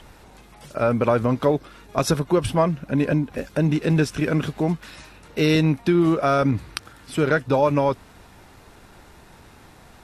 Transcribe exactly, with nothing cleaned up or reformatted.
um, by daai winkel as 'n verkoopsman in die in, in die industrie ingekom en toe um, so ruk daarna